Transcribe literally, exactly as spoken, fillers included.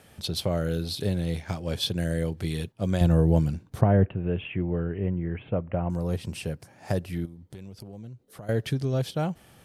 as far as in a hot wife scenario, be it a man or a woman. Prior to this, you were in your sub-dom relationship. Had you been with a woman prior to the lifestyle?